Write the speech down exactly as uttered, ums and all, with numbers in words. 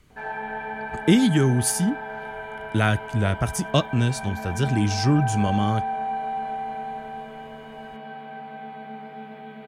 Et il y a aussi la, la partie hotness, donc c'est-à-dire les jeux du moment.